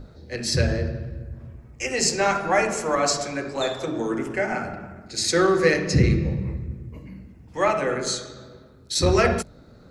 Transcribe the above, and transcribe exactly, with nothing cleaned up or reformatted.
and said, "It is not right for us to neglect the word of God, to serve at table. Brothers, select